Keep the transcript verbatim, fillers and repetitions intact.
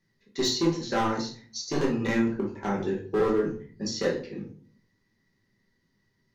To synthesize still unknown compounds of boron and silicon.